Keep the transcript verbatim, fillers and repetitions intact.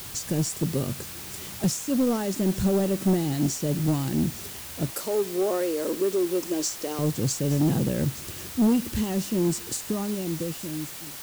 discussed the book. A civilized and poetic man, said one. A cold warrior riddled with nostalgia, said another. Weak passions, strong ambitions,